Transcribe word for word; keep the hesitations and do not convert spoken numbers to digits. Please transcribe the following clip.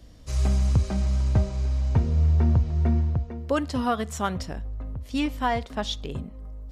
Bunte Horizonte. Vielfalt verstehen.